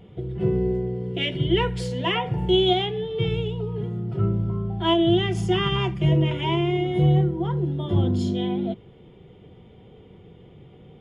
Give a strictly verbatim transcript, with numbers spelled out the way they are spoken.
It looks like the ending, unless I can have one more chance.